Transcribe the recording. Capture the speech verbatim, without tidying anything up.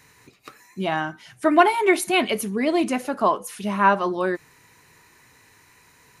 Yeah. From what I understand, it's really difficult to have a lawyer